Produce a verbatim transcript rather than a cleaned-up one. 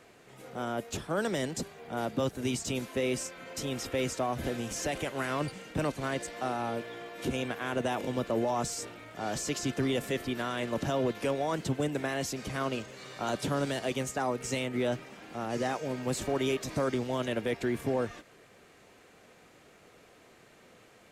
uh, tournament. Uh, both of these team face, teams faced off in the second round. Pendleton Heights uh, came out of that one with a loss, uh, sixty-three to fifty-nine. Lapel would go on to win the Madison County uh, tournament against Alexandria. Uh, that one was forty-eight to thirty-one in a victory for